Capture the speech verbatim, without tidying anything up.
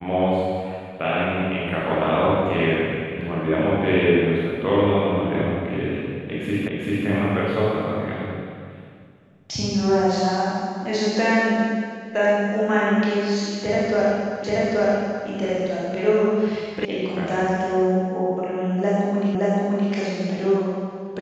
tan encajonados que nos olvidamos de nuestro entorno, nos olvidamos que existen, existen más personas, ¿no? En el- Sin duda, esa, eso tan, tan humano que es interactuar, interactuar, interactuar, pero el contacto o por lo menos la comunicación, pero